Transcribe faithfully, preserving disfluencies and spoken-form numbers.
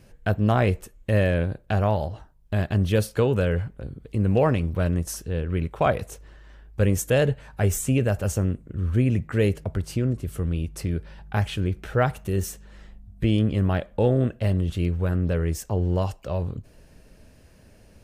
at night uh, at all, uh, and just go there in the morning when it's uh, really quiet. But instead, I see that as a really great opportunity for me to actually practice being in my own energy when there is a lot of